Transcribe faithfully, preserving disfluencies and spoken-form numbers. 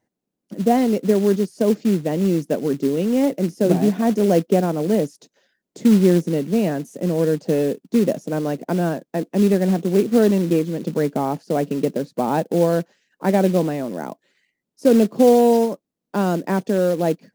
then there were just so few venues that were doing it. And so right. you had to like get on a list two years in advance in order to do this. And I'm like, I'm not, I'm, I'm either going to have to wait for an engagement to break off so I can get their spot, or I got to go my own route. So Nicole, um, after like